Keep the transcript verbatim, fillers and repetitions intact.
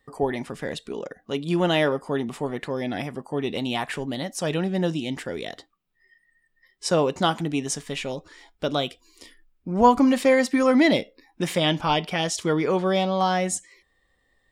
recording for Ferris Bueller. Like, you and I are recording before Victoria and I have recorded any actual minutes, so I don't even know the intro yet. So it's not going to be this official, but like, welcome to Ferris Bueller Minute, the fan podcast where we overanalyze